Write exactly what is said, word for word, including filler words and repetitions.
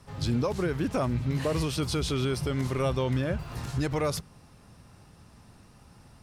Dzień dobry, witam. Bardzo się cieszę, że jestem w Radomie. Nie po raz